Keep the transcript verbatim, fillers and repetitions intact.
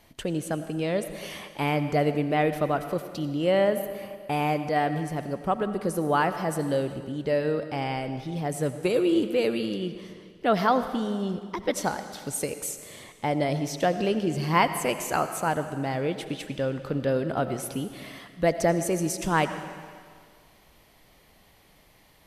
twenty something years, and uh, they've been married for about fifteen years. And um, he's having a problem because the wife has a low libido, and he has a very, very, you know, healthy appetite for sex. And uh, he's struggling. He's had sex outside of the marriage, which we don't condone, obviously. But um, he says he's tried